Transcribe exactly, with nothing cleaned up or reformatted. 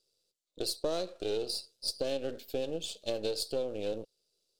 Despite this, Standard Finnish and Estonian